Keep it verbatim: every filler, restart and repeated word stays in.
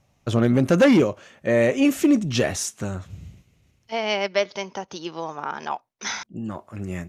La sono inventata io. Eh, Infinite Jest. Eh, bel tentativo, ma no. No, niente.